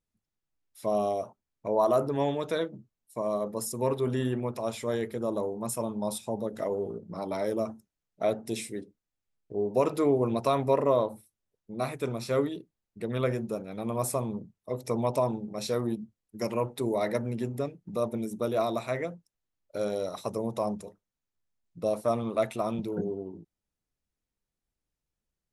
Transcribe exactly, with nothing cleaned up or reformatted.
فهو على قد ما هو متعب، فبس برضه ليه متعة شوية كده لو مثلا مع أصحابك أو مع العائلة قاعد تشوي. وبرضه المطاعم بره من ناحية المشاوي جميلة جدا. يعني أنا مثلا أكتر مطعم مشاوي جربته وعجبني جدا، ده بالنسبة لي أعلى حاجة، آه، حضرموت عنتر. ده فعلا الأكل عنده.